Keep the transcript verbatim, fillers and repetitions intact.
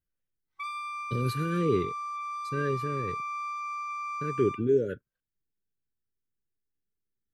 อ๋อใช่ใช่ๆถ้าดูดเลือด